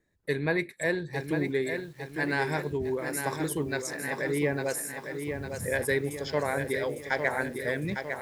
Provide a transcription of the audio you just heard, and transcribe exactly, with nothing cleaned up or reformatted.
الملك قال هاتوه ليا، انا هاخده استخلصه لنفسي، انا هيبقى ليا انا بس، هيبقى زي مستشار عندي او حاجه عندي، فاهمني؟